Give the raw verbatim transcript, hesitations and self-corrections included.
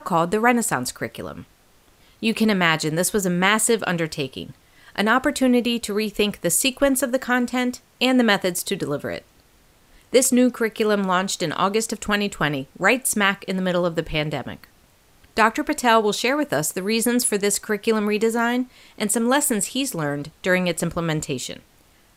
called the Renaissance curriculum. You can imagine this was a massive undertaking, an opportunity to rethink the sequence of the content and the methods to deliver it. This new curriculum launched in August of twenty twenty, right smack in the middle of the pandemic. Doctor Patel will share with us the reasons for this curriculum redesign and some lessons he's learned during its implementation.